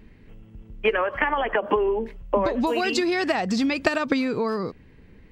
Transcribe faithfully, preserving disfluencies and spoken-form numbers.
You know, it's kind of like a boo or but, a but where'd you hear that? Did you make that up or you or